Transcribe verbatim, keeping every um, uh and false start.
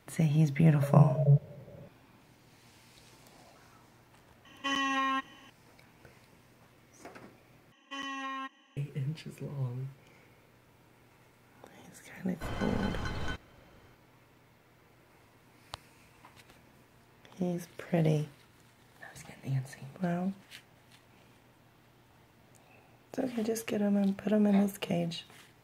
Say he's beautiful. Eight inches long. He's kind of cold. He's pretty. Let's get Nancy. Well, so you just get him and put him in his cage.